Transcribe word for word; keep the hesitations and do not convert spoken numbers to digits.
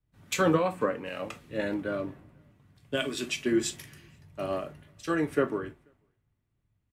turned off right now, and um, that was introduced uh, starting February.